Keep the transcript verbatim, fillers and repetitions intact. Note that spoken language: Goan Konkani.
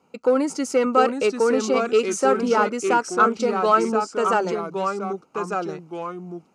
एकोणीस डिसेंबर एकोणीसशें एकसठ ह्या दिसाक आमचें गोंय मुक्त जालें.